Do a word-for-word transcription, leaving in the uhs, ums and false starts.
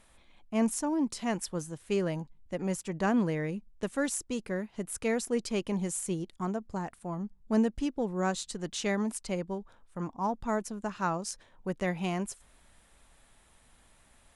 And so intense was the feeling that Mister Dunleary, the first speaker, had scarcely taken his seat on the platform when the people rushed to the chairman's table from all parts of the house with their hands